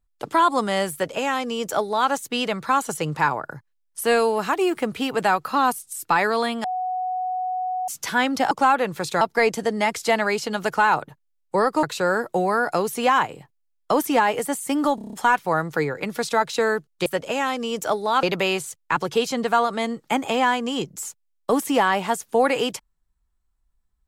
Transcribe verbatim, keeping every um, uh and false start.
The problem is that A I needs a lot of speed and processing power. So how do you compete without costs spiraling? It's time to cloud infrastructure upgrade to the next generation of the cloud, Oracle or O C I. O C I is a single platform for your infrastructure that A I needs a lot of database, application development, and A I needs. O C I has four to eight